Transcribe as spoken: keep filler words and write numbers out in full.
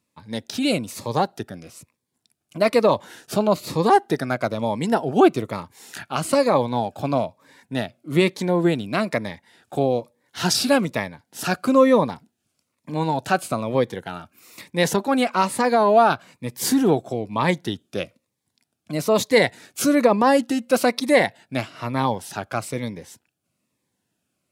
ね、綺麗に育っていくんです。だけどその育っていく中でもみんな覚えてるかな、朝顔のこのね植木の上になんかねこう柱みたいな柵のようなものを立てたの覚えてるかな。ね、そこに朝顔は、ね、鶴をこう巻いていって、ね、そして鶴が巻いていった先で、ね、花を咲かせるんです。